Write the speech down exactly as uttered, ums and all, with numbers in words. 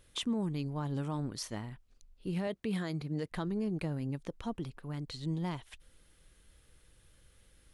Each morning while Laurent was there, he heard behind him the coming and going of the public who entered and left.